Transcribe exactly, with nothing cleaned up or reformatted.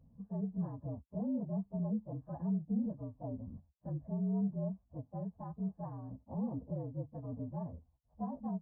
First Market, bring your destination for unbeatable savings, from premium gifts to show-stopping flowers and irresistible desserts. Start by